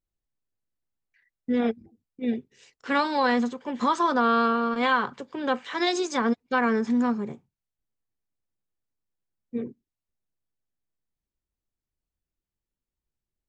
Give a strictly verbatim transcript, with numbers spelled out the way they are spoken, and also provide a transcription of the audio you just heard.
음, 음. 그런 거에서 조금 벗어나야 조금 더 편해지지 않을까라는 생각을 해. 음,